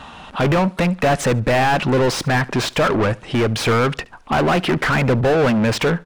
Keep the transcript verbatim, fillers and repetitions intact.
"I don't think that's a bad little smack to start with," he observed. "I like your kind of bowling, mister."